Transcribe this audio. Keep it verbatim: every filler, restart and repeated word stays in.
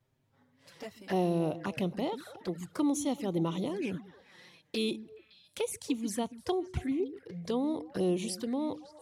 Tout à fait. Euh, à Quimper, donc vous commencez à faire des mariages. Et qu'est-ce qui vous a tant plu dans euh, justement